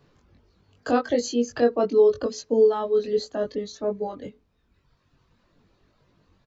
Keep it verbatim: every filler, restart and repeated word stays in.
Как российская подлодка всплыла возле статуи Свободы?